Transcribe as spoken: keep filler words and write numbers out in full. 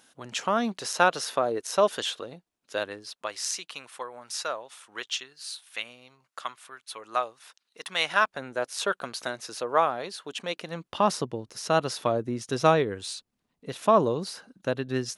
When trying to satisfy it selfishly, that is, by seeking for oneself riches, fame, comforts, or love, it may happen that circumstances arise which make it impossible to satisfy these desires. It follows that it is